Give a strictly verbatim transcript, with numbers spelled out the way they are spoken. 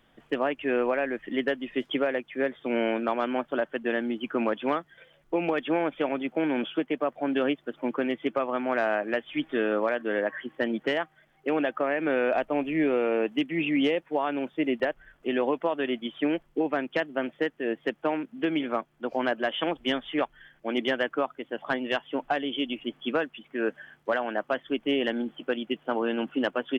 C'est vrai que voilà, le, les dates du festival actuel sont normalement sur la fête de la musique au mois de juin. Au mois de juin, on s'est rendu compte qu'on ne souhaitait pas prendre de risques parce qu'on ne connaissait pas vraiment la, la suite euh, voilà, de la crise sanitaire. Et on a quand même euh, attendu euh, début juillet pour annoncer les dates et le report de l'édition au vingt-quatre vingt-sept septembre deux mille vingt. Donc on a de la chance, bien sûr. On est bien d'accord que ça sera une version allégée du festival puisque voilà, on n'a pas souhaité, la municipalité de Saint-Brieuc non plus n'a pas souhaité